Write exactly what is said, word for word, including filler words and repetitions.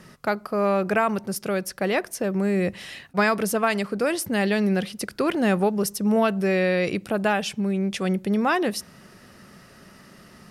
как э, грамотно строится коллекция. Мы... Мое образование художественное, Алёнин архитектурное. В области моды и продаж мы ничего не понимали.